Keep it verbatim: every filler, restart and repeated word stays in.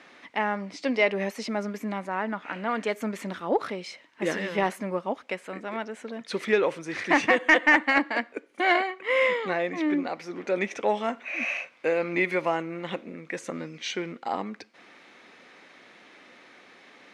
Ähm, stimmt, ja, du hörst dich immer so ein bisschen nasal noch an, ne? Und jetzt so ein bisschen rauchig. Hast ja, du, wie viel ja. hast du denn geraucht gestern? Sag mal, das oder? Zu viel offensichtlich. Nein, ich bin ein absoluter Nichtraucher. Ähm, nee, wir waren, hatten gestern einen schönen Abend